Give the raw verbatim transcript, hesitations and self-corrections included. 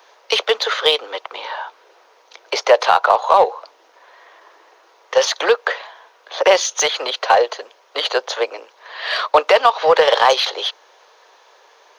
Ich bin zufrieden mit mir. Ist der Tag auch rau? Das Glück lässt sich nicht halten, nicht erzwingen. Und dennoch wurde reichlich